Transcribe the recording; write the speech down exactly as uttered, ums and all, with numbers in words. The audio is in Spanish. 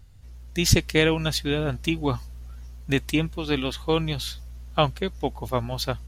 Dice que era una ciudad antigua, de tiempos de los jonios, aunque poco famosa.